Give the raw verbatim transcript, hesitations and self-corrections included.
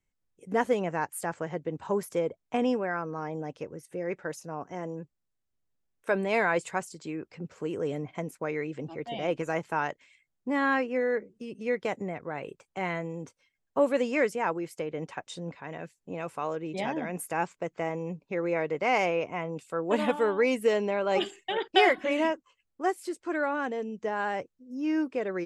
nothing of that stuff had been posted anywhere online. Like, it was very personal. And from there, I trusted you completely, and hence why you're even here okay. today, because I thought, no, you're you're getting it right. And over the years, yeah, we've stayed in touch and kind of, you know, followed each yeah. other and stuff. But then here we are today, and for whatever oh. reason, they're like, here, Karina, let's just put her on, and uh, you get a